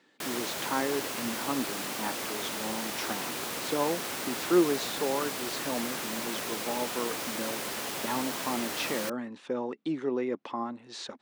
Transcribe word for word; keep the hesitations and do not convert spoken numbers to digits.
He was tired and hungry after his long tramp. So he threw his sword, his helmet, and his revolver belt down upon a chair and fell eagerly upon his supper.